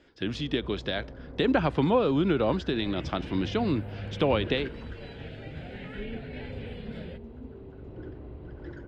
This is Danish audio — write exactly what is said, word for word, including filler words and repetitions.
Så det vil sige, at det er gået stærkt. Dem, der har formået at udnytte omstillingen og transformationen, står i dag